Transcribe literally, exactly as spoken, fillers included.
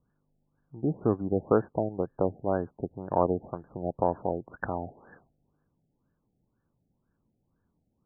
This will be the first time that Tesla is taking orders from Singapore for its cars.